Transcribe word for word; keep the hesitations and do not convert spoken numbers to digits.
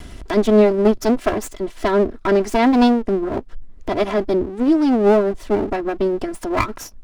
The engineer leaped in first and found, on examining the rope, that it had been really worn through by rubbing against the rocks.